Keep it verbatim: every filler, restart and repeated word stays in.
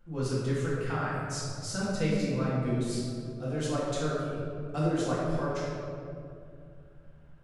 was of different kinds, some tasting like goose, others like turkey, others like partridge.